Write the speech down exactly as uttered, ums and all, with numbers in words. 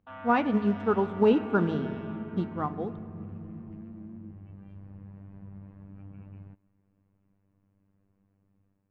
"Why didn't you turtles wait for me?" he grumbled.